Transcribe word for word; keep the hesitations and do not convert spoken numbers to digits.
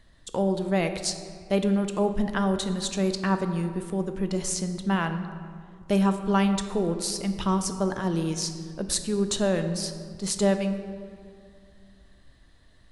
all direct, they do not open out in a straight avenue before the predestined man. They have blind courts, impassable alleys, obscure turns, disturbing